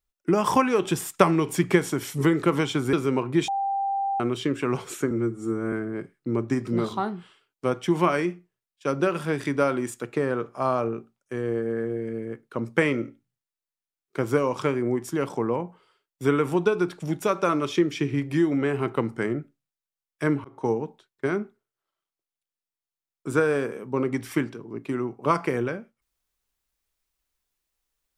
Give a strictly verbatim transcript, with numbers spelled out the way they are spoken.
לא יכול להיות שסתם נוציא כסף ונקווה שזה זה מרגיש אנשים שלא עושים את זה מדיד מאוד. נכון. והתשובה היא שהדרך היחידה להסתכל על אה, קמפיין כזה או אחר אם הוא הצליח או לא, זה לבודד את קבוצת האנשים שהגיעו מהקמפיין, הם הקורט, כן? זה בוא נגיד פילטר, זה כאילו רק אלה,